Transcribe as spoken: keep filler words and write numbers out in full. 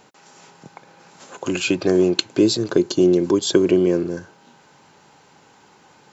включить новинки песен какие нибудь современные